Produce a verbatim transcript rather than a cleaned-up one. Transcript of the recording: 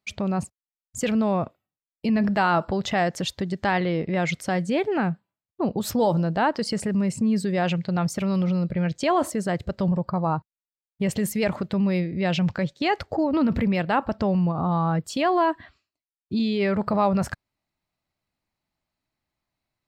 что у нас все равно иногда получается, что детали вяжутся отдельно, ну, условно, да, то есть если мы снизу вяжем, то нам все равно нужно, например, тело связать, потом рукава. Если сверху, то мы вяжем кокетку, ну, например, да, потом а, тело, и рукава у нас